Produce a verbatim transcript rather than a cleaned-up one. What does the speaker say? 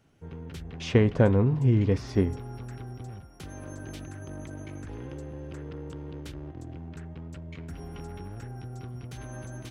Şeytanın hilesi.